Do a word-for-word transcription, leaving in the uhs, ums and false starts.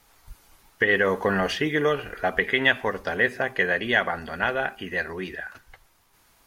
Pero con los siglos la pequeña fortaleza quedaría abandonada y derruida.